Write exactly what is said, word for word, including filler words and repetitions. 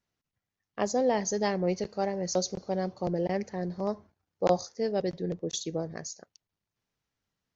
از آن لحظه در محیط کارم احساس میکنم کاملا تنها، باخته و بدون پشتیبان هستم.